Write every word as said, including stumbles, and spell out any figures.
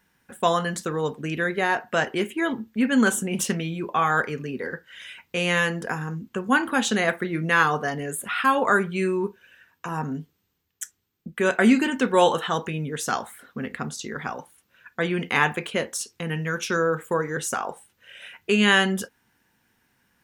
fallen into the role of leader yet, but if you're, you've been listening to me, you are a leader. And um, the one question I have for you now then is, how are you um, good? Are you good at the role of helping yourself when it comes to your health? Are you an advocate and a nurturer for yourself? And